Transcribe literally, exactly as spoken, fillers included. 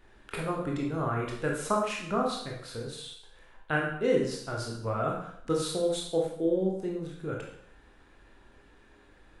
cannot be denied that such does exist, and is, as it were, the source of all things good.